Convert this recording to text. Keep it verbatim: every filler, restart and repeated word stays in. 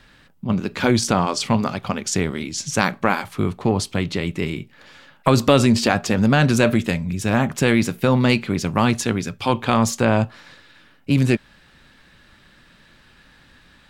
one of the co-stars from the iconic series, Zach Braff, who of course played J D. I was buzzing to chat to him. The man does everything. He's an actor, he's a filmmaker, he's a writer, he's a podcaster, even to